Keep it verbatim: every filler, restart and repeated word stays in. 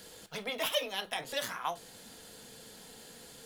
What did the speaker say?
ไม่ได้งานแต่งเสื้อขาว